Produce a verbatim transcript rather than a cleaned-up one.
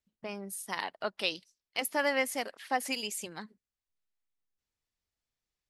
Pensar. Ok, esta debe ser facilísima.